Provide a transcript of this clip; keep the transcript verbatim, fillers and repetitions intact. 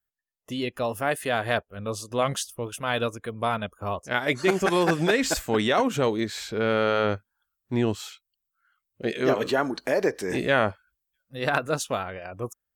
die ik al vijf jaar heb. En dat is het langst volgens mij dat ik een baan heb gehad. Ja, ik denk dat dat het meest voor jou zo is, uh, Niels. Ja, want jij moet editen. Ja. Ja, dat is waar. Ja. Dat